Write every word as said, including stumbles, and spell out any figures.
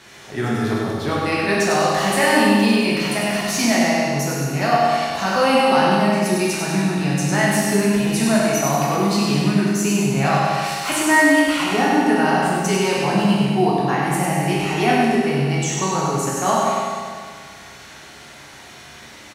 이런 되셨겠죠? 네, 그렇죠. 가장 인기 있는, 가장 값이 나가는 보석인데요. 과거에는 왕이나 귀족의 전유물이었지만 지금은 대중화돼서 결혼식 예물로도 쓰이는데요. 하지만 이 다이아몬드가 분쟁의 원인이 되고 또 많은 사람들이 다이아몬드 때문에 죽어가고 있어서